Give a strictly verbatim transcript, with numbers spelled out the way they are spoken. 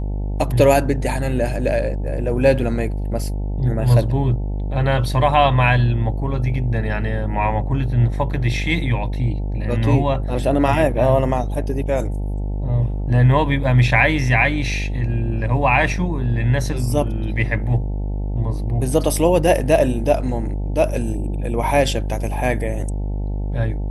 اكتر واحد بيدي حنان لأه- لأ- لاولاده لما يكبر مثلا، لما يخلف. مظبوط. انا بصراحة مع المقولة دي جدا، يعني مع مقولة ان فاقد الشيء يعطيه، لان لطيف، هو انا انا معاك، اه بيبقى انا مع الحته دي فعلا. اه لان هو بيبقى مش عايز يعيش اللي هو عاشه للناس بالظبط. اللي بيحبوه. بالظبط، مظبوط. اصل هو ده ده ال- ده م- ده ال- الوحاشه بتاعت الحاجه يعني. ايوه.